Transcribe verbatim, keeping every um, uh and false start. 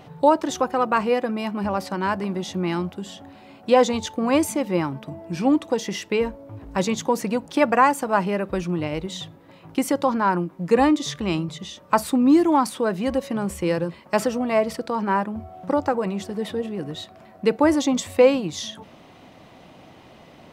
outras com aquela barreira mesmo relacionada a investimentos. E a gente, com esse evento, junto com a X P, a gente conseguiu quebrar essa barreira com as mulheres, que se tornaram grandes clientes, assumiram a sua vida financeira. Essas mulheres se tornaram protagonistas das suas vidas. Depois a gente fez